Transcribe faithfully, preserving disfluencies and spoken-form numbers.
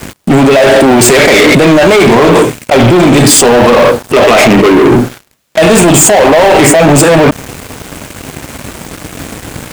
you would like to say, okay, then in the neighborhood, I do indeed solve a Laplacian equilibrium. And this would follow if I was able